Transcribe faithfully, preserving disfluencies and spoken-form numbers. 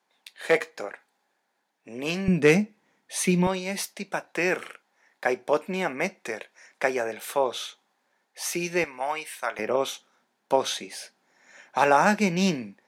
Hector. Ninde simoi esti pater, cae potnia metter, cae adelfos, side moi thaleros posis. Alaage nin,